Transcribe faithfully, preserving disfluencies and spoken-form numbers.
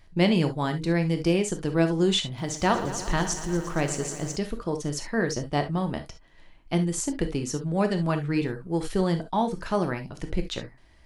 Many a one during the days of the Revolution has doubtless passed through a crisis as difficult as hers at that moment, and the sympathies of more than one reader will fill in all the coloring of the picture.